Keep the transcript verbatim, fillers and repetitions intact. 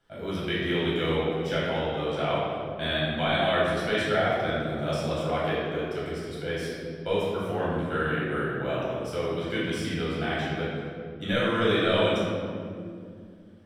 It was a big deal to go check all of those out, and by and large, the spacecraft and and the S L S rocket that took us to space both performed very, very well, and so it was good to see those in action, but you never really know until